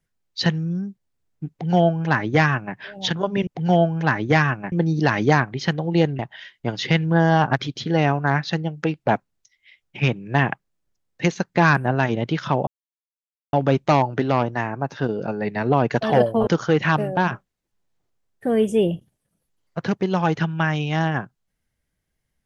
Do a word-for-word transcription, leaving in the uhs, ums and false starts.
ฉันงงหลายอย่างอ่ะฉันว่ามีงงหลายอย่างอ่ะมันมีหลายอย่างที่ฉันต้องเรียนเนี่ยอย่างเช่นเมื่ออาทิตย์ที่แล้วนะฉันยังไปแบบเห็นน่ะเทศกาลอะไรนะที่เขาเอาใบตองไปลอยน้ำมาเธออะไรนะลอยกระทงลอยกระทงเธอเคยเอทำป่ะอเคยสิแล้วเธอไปลอยทำไมอ่ะ